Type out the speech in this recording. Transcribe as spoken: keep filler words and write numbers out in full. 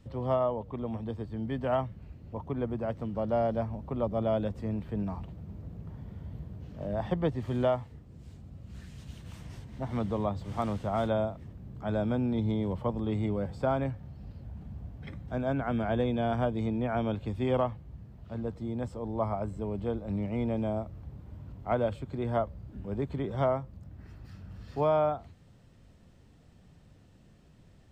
وكل محدثة بدعة وكل بدعة ضلالة وكل ضلالة في النار. أحبتي في الله، نحمد الله سبحانه وتعالى على منه وفضله وإحسانه أن أنعم علينا هذه النعم الكثيرة التي نسأل الله عز وجل أن يعيننا على شكرها وذكرها